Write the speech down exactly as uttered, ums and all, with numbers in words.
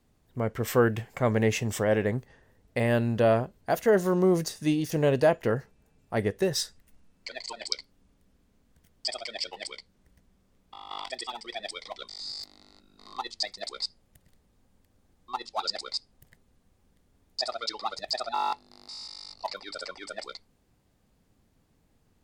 my preferred combination for editing. And uh, after I've removed the Ethernet adapter, I get this. Connect to a network. Set up a connectable network. Uh, identify and repair network problems. Manage taint networks. Manage wireless networks. Set up a virtual private net. Set up an uh, of computer to computer network.